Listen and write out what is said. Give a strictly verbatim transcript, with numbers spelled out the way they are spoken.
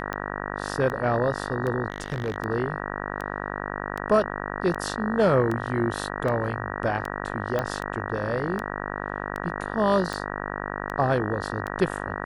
said Alice a little timidly. "But it's no use going back to yesterday, because I was a different